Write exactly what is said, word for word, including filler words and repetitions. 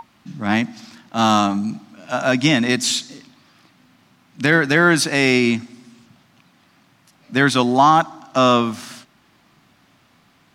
right? Um, again, it's there. There is a there's a lot of